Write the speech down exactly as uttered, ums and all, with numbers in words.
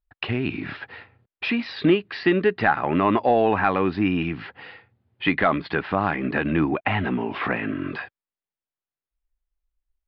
cave. She sneaks into town on All Hallows Eve. She comes to find a new animal friend.